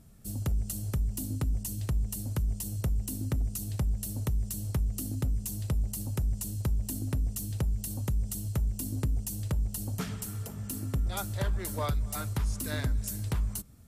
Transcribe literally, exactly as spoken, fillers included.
Not everyone understands